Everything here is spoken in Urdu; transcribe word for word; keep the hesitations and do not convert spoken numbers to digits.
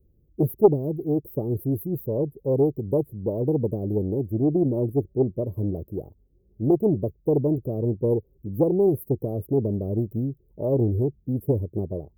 اس کے بعد ایک فرانسیسی فوج اور ایک ڈچ بارڈر بٹالین نے جنوبی مارزک پل پر حملہ کیا، لیکن بختر بند کاروں پر جرمن اسٹوکاس نے بمباری کی اور انہیں پیچھے ہٹنا پڑا۔